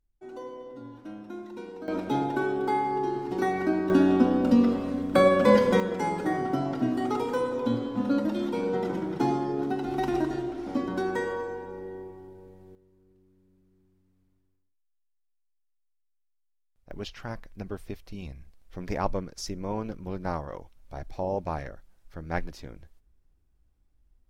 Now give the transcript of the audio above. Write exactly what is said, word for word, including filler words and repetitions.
That was track number fifteen from the album Simone Molinaro by Paul Beyer from Magnatune.